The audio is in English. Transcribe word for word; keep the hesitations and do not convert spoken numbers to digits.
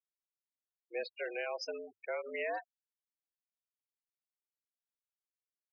Mister Nelson come yet?